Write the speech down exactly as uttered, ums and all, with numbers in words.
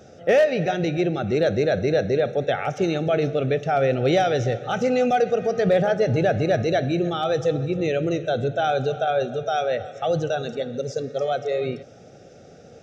એવી ગાંધીગીરમાં ધીરે ધીરે ધીરે ધીરે પોતે હાથીની અંબાડી ઉપર બેઠા આવે અને વહી આવે છે. હાથીની અંબાડી ઉપર પોતે બેઠા છે, ધીરે ધીરે ધીરે ગીરમાં આવે છે. ગીરની રમણીતા જોતા આવે જોતા આવે જોતા આવે સાવજડાને ક્યાંક દર્શન કરવા છે એવી